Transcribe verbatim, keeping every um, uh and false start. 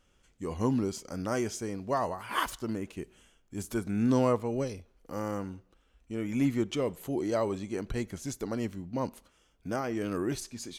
you're homeless, and now you're saying, wow, I have to make it. There's, there's no other way. Um, you know, you leave your job, forty hours, you're getting paid consistent money every month. Now you're in a risky situation.